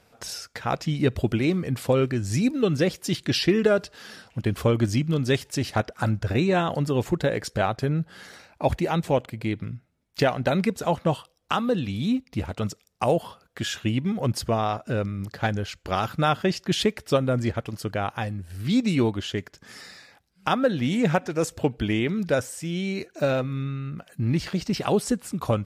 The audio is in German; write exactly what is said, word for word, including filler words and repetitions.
Kathi ihr Problem in Folge siebenundsechzig geschildert und in Folge siebenundsechzig hat Andrea, unsere Futterexpertin, auch die Antwort gegeben. Tja, und dann gibt's auch noch Amelie, die hat uns auch geschrieben und zwar ähm, keine Sprachnachricht geschickt, sondern sie hat uns sogar ein Video geschickt. Amelie hatte das Problem, dass sie ähm, nicht richtig aussitzen konnte.